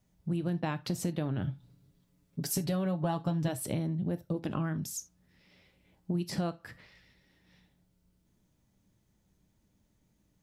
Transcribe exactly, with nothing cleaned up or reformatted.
We went back to Sedona. Sedona welcomed us in with open arms. We took